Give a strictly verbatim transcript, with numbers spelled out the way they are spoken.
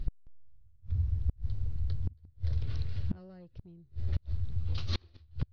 I like me.